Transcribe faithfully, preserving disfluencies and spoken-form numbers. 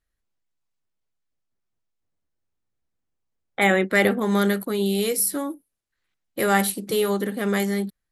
É, o Império Romano eu conheço. Eu acho que tem outro que é mais antigo.